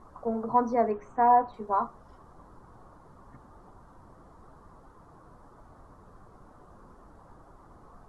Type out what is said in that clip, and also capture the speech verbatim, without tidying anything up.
qu'on grandit avec ça, tu vois.